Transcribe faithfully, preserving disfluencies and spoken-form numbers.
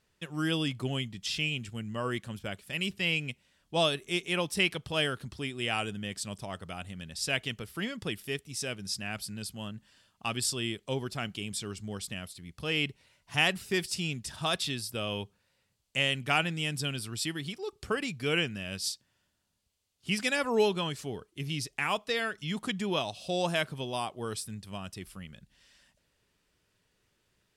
isn't really going to change when Murray comes back. If anything, well, it, it'll take a player completely out of the mix, and I'll talk about him in a second. But Freeman played fifty-seven snaps in this one. Obviously, overtime games, there was more snaps to be played. Had fifteen touches, though, and got in the end zone as a receiver. He looked pretty good in this. He's going to have a role going forward. If he's out there, you could do a whole heck of a lot worse than Devonta Freeman.